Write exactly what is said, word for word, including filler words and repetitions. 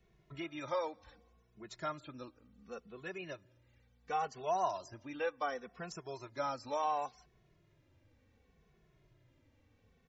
Give you hope, which comes from the, the, the living of God's laws. If we live by the principles of God's laws,